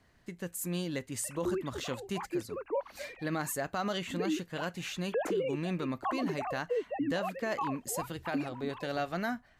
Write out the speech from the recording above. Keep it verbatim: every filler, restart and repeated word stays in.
את עצמי לתסבוכת מחשבתית כזו. למעשה, הפעם הראשונה שקראתי שני תרגומים במקביל הייתה דווקא עם ספר קל הרבה יותר להבנה,